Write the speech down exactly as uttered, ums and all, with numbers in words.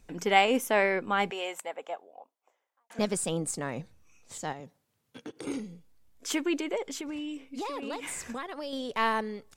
today, so my beers never get warm. Never seen snow, so... Should we do that? Should we? Should yeah, we? let's. Why don't we? Um,